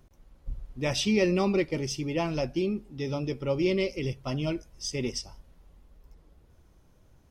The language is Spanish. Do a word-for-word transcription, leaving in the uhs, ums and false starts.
De allí el nombre que recibirá en latín, de donde proviene el español cereza.